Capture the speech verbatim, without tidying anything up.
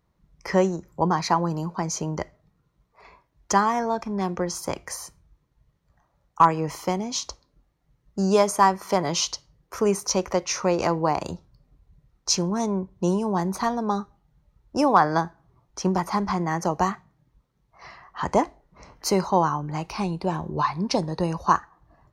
可以，我马上为您换新的。Dialogue number six. Are you finished? Yes, I've finished. Please take the tray away. 请问您用完餐了吗？用完了，请把餐盘拿走吧。好的，最后啊，我们来看一段完整的对话。